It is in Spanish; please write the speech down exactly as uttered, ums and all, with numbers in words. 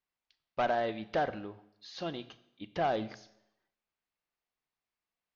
Para evitarlo, Sonic y Tails